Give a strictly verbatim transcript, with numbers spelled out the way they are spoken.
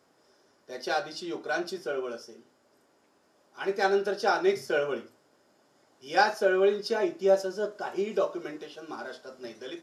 त्याच्या आधीची युक्रांची चळवळ असेल आणि त्यानंतरच्या अनेक चळवळी, या चळवळींच्या इतिहासाचं काही डॉक्युमेंटेशन महाराष्ट्रात नाही. दलित